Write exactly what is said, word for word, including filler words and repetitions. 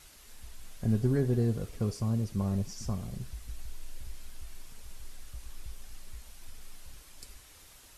And the derivative of cosine is minus sine.